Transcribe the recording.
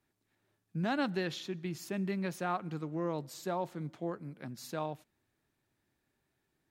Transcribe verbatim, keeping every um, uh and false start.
None of this should be sending us out into the world self-important and self